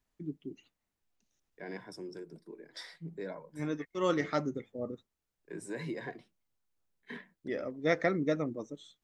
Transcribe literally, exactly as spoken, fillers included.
دكتور. يعني يا حسن زي الدكتور يعني ايه العبط؟ يعني الدكتور هو اللي يحدد الحوار ده. ازاي يعني؟ يا ده كلام بجد، ما بهزرش.